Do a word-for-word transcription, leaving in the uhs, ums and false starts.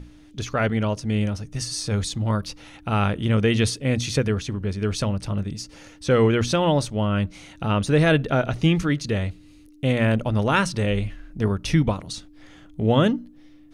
describing it all to me, and I was like, this is so smart. Uh, you know, they just, and she said they were super busy. They were selling a ton of these. So they were selling all this wine. Um, so they had a, a theme for each day. And on the last day, there were two bottles. One